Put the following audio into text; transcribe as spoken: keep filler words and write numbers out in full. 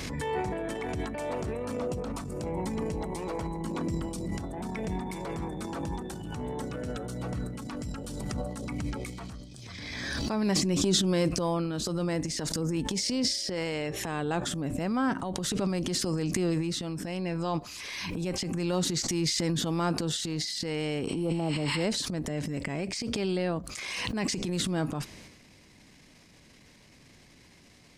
Πάμε να συνεχίσουμε τον, στον τομέα της αυτοδιοίκησης. Ε, θα αλλάξουμε θέμα. Όπως είπαμε και στο δελτίο ειδήσεων, θα είναι εδώ για τις εκδηλώσεις της ενσωμάτωσης ε, η ομάδα ΖΕΦΣ με τα εφ δεκαέξι και λέω να ξεκινήσουμε από αυτό.